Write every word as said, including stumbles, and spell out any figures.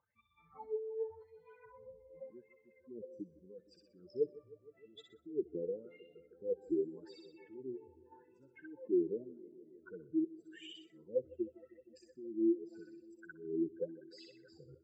пятнадцать-двадцать назад наступила пора адаптации масс-культуры, зачаткой ранней, как бы существовавшей истории советского локального